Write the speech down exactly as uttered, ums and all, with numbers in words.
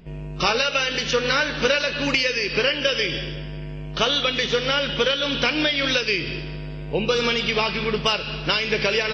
கலப என்று சொன்னால் பிறலக்கூடியது, பிறண்டது. கல்ப் என்று சொன்னால் பிறலும் தன்மை உள்ளது. ஒன்பது மணிக்கு வாக்கு கொடுப்பார், நான் இந்த கல்யாணம்